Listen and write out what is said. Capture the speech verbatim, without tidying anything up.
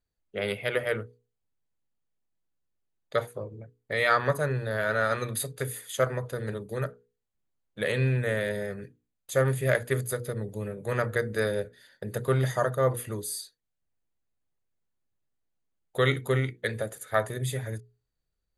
يعني حلو حلو. تحفة والله. هي عامة أنا أنا اتبسطت في شرم أكتر من الجونة، لأن آه، شرم فيها أكتيفيتيز أكتر من الجونة. الجونة بجد آه، أنت كل حركة بفلوس. كل كل أنت هتت- هتمشي